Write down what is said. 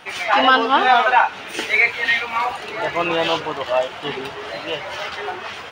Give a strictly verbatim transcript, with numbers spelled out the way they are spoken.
কিমান হয়? এশ নিৰানব্বৈ টকা এক কেজি।